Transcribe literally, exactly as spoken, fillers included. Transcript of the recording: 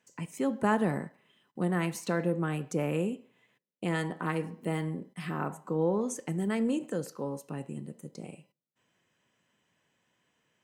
I feel better when I've started my day and I then have goals, and then I meet those goals by the end of the day.